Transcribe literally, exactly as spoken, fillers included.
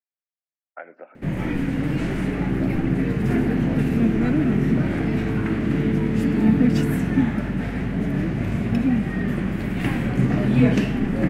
eine Sache. Hier.